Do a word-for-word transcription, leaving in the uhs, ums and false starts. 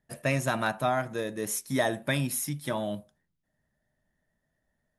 certains amateurs de, de ski alpin ici qui ont